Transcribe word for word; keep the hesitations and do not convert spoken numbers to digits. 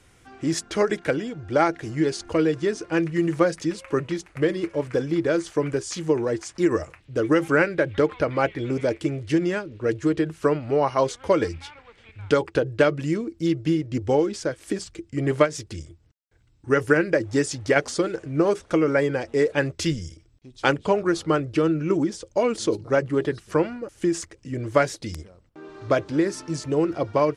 Historically, black U S colleges and universities produced many of the leaders from the civil rights era. The Reverend Doctor Martin Luther King Junior graduated from Morehouse College, Doctor W E B Du Bois, Fisk University, Reverend Jesse Jackson, North Carolina A and T, and Congressman John Lewis also graduated from Fisk University. But less is known about